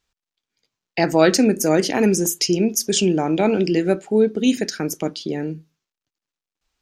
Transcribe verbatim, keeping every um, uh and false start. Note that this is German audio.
Er wollte mit solch einem System zwischen London und Liverpool Briefe transportieren.